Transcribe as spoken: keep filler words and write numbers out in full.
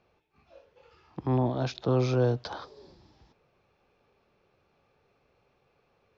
ну а что же это